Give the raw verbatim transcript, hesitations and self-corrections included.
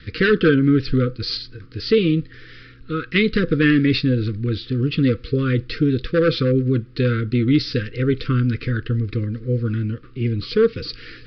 a character to move throughout the, the scene, uh, any type of animation that was originally applied to the torso would uh, be reset every time the character moved over, over an uneven surface.